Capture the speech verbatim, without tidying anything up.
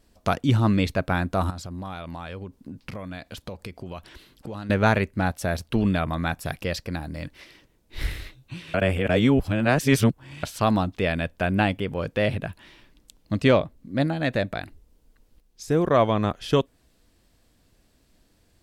tai ihan mistä päin tahansa maailmaa, joku drone-stokkikuva, kunhan ne värit mätsää ja se tunnelma mätsää keskenään, niin saman tien, että näinkin voi tehdä. Mutta joo, mennään eteenpäin. Seuraavana shot.